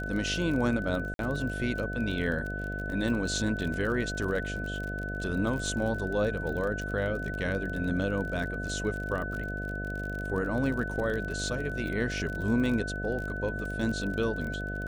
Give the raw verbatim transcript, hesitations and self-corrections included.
The machine went about a thousand feet up in the air and then was sent in various directions, to the no small delight of a large crowd that gathered in the meadow back of the Swift property. For it only required the sight of the airship looming its bulk above the fence and buildings